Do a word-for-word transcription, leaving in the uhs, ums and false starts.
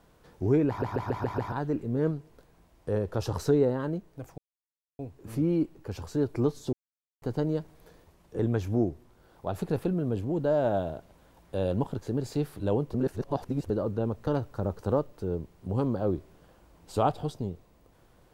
وهي اللي عادل امام آه كشخصيه يعني مفهوم في كشخصيه لص تانية المشبوه. وعلى فكره فيلم المشبوه ده آه المخرج سمير سيف لو انت ملف تيجي قدامك كاركترات مهمه قوي. سعاد حسني